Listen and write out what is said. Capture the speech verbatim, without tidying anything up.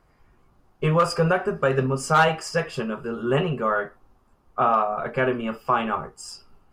It was conducted by the Mosaic section of the Leningrad uh, Academy of Fine Arts.